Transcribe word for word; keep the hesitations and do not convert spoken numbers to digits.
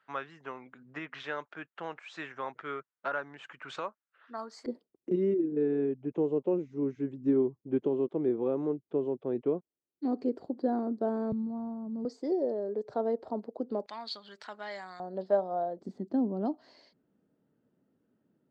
ma vie, donc dès que j'ai un peu de temps, tu sais, je vais un peu à la muscu, tout ça. Moi aussi. Et heu, de temps en temps, je joue aux jeux vidéo. De temps en temps, mais vraiment de temps en temps. Et toi? OK, trop bien. Ben, moi moi aussi, heu, le travail prend beaucoup de mon temps. Genre, je travaille à neuf heures, heu, dix-sept heures, voilà.